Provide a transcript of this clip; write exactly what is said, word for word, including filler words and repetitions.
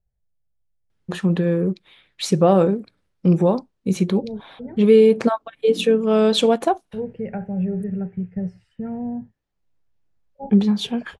fonction de, je sais pas, euh, on voit et c'est tout. Ok, Je vais te l'envoyer sur, euh, sur WhatsApp, ok, attends, je vais ouvrir l'application. bien sûr.